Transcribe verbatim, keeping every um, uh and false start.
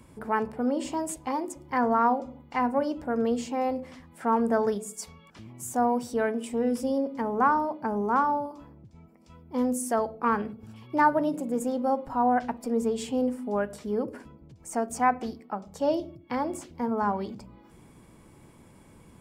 grant permissions and allow every permission from the list. So here I'm choosing allow, allow, and so on. Now we need to disable power optimization for cube. So tap the OK and allow it.